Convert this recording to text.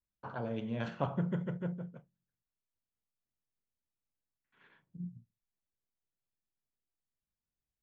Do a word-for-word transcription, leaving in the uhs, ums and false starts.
อะไรอย่างเงี้ยครับ